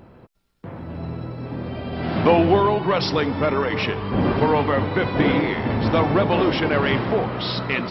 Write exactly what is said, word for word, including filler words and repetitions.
The World Wrestling Federation. For over fifty years, the revolutionary force in